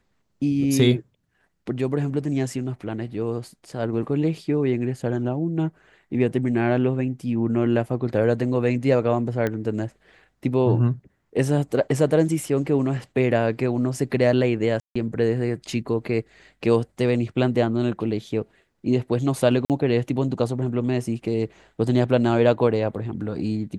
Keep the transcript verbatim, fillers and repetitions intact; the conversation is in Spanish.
Y Sí, pues yo, por ejemplo, tenía así unos planes. Yo s- salgo del colegio, voy a ingresar en la una y voy a terminar a los veintiuno la facultad. Ahora tengo veinte y acabo de empezar, ¿entendés? Tipo, ujú, esa, tra- esa transición que uno espera, que uno se crea la idea siempre desde chico que, que vos te venís planteando en el colegio y después no sale como querés. Tipo, en tu caso, por ejemplo, me decís que vos tenías planeado ir a Corea, por ejemplo, y